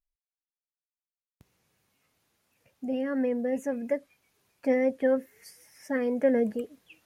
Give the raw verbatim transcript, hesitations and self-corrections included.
They are members of the Church of Scientology.